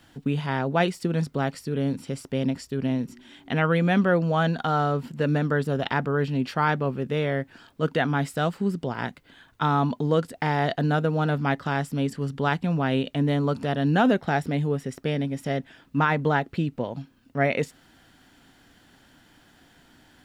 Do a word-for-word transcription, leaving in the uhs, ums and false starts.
We had white students, Black students, Hispanic students. And I remember one of the members of the Aborigine tribe over there looked at myself, who's Black, um, looked at another one of my classmates who was Black and white, and then looked at another classmate who was Hispanic and said, "My Black people," right? It's